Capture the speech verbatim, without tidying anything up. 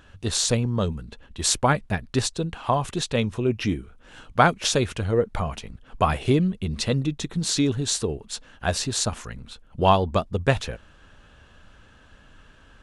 This same moment, despite that distant, half-disdainful adieu, vouchsafed to her at parting, by him intended to conceal his thoughts as his sufferings, while but the better